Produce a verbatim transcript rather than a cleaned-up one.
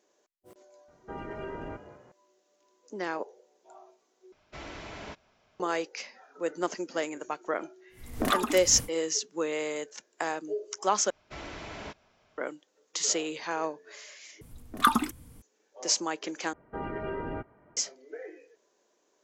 Now, mic with nothing playing in the background, and this is with um, glass to see how this mic can count.